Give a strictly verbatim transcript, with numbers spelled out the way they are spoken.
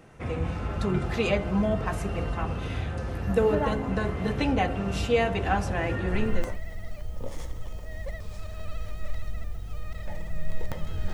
To create more passive income. The, the, the, the thing that you share with us, right, during this